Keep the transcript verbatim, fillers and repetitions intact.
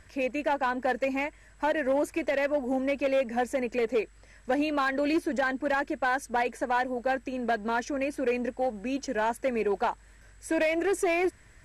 खेती का काम करते हैं। हर रोज की तरह वो घूमने के लिए घर से निकले थे। वहीं मांडोली सुजानपुरा के पास बाइक सवार होकर तीन बदमाशों ने सुरेंद्र को बीच रास्ते में रोका। सुरेंद्र से